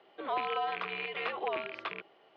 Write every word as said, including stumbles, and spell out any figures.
All I needed was